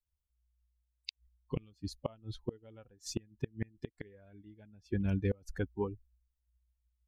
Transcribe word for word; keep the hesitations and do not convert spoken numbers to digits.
Con los hispanos juega la recientemente creada Liga Nacional de Básquetbol.